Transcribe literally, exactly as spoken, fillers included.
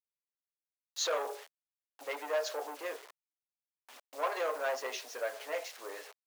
So maybe that's what we do. One of the organizations that I'm connected with